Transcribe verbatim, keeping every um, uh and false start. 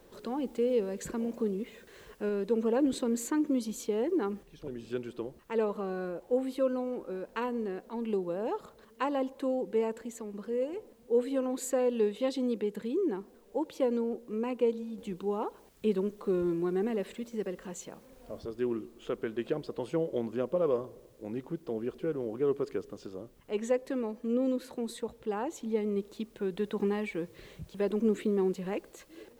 pourtant était euh, extrêmement connu. Euh, donc voilà, nous sommes cinq musiciennes. Qui sont les musiciennes justement ? Alors, euh, au violon, euh, Anne Andlauer, à l'alto, Béatrice Ambré, au violoncelle, Virginie Bédrine, au piano, Magali Dubois, et donc euh, moi-même à la flûte, Isabelle Gracia. Alors ça se déroule Chapelle des Carmes, attention, on ne vient pas là-bas, on écoute en virtuel ou on regarde le podcast, hein, c'est ça ? Exactement, nous, nous serons sur place, il y a une équipe de tournage qui va donc nous filmer en direct,